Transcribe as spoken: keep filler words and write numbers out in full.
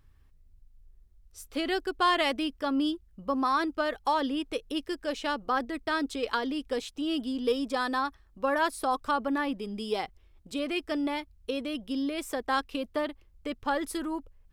स्थिरक भारै दी कमी बमान पर हौली ते इक कशा बद्ध ढाँचे आह्‌ली किश्तियें गी लेई जाना बड़ा सौखा बनाई दिंदी ऐ, जेह्‌दे कन्नै एह्‌दे गिल्ले सतह खेतर ते फलसरूप